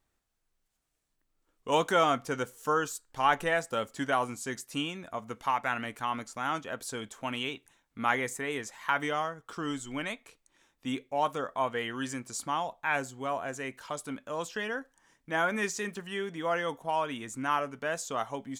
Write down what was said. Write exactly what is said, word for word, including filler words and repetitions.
Welcome to the first podcast of two thousand sixteen of the Pop Anime Comics Lounge, episode twenty-eight. My guest today is Javier Cruz-Winnick, the author of A Reason to Smile, as well as a custom illustrator. Now, in this interview, the audio quality is not of the best, so I hope you